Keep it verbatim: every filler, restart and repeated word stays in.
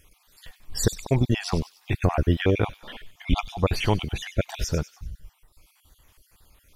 Cette combinaison étant la meilleure, eut l'approbation de Monsieur Patterson.